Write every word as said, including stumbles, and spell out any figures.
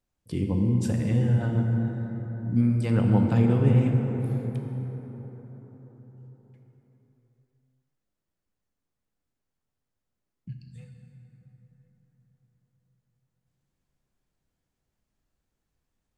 Chị vẫn sẽ ờ, dang rộng vòng tay đối với em.